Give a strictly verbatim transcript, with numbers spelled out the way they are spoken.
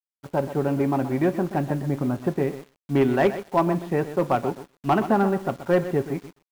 ఒకసారి చూడండి. మన వీడియోస్ అండ్ కంటెంట్ మీకు నచ్చితే మీ లైక్, కామెంట్, షేర్స్తో పాటు మన ఛానల్ని సబ్స్క్రైబ్ చేసి